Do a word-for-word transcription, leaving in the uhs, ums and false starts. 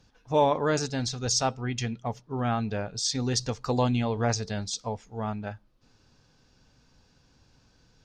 For residents of the sub-region of Rwanda, see List of colonial residents of Rwanda.